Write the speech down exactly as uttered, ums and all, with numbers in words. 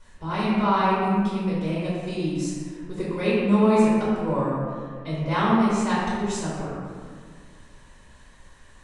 By and by in came a gang of thieves, with a great noise and uproar, and down they sat to their supper.